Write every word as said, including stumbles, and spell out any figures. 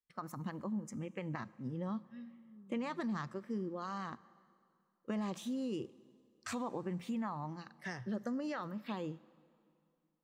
ความสัมพันธ์ก็คงจะไม่เป็นแบบนี้เนาะแต่เนี้ยปัญหาก็คือว่าเวลาที่เขาบอกว่าเป็นพี่น้องอ่ะเราต้องไม่ยอมให้ใคร